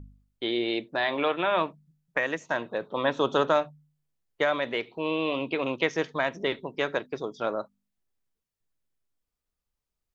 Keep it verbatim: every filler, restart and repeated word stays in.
कि बैंगलोर ना पहले स्थान पे है, तो मैं सोच रहा था क्या मैं देखूं उनके उनके सिर्फ मैच देखूं क्या करके सोच रहा था।